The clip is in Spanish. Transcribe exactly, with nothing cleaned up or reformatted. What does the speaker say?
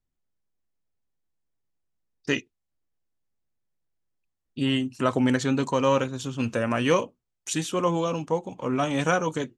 Sí, y la combinación de colores, eso es un tema. Yo sí suelo jugar un poco online. Es raro que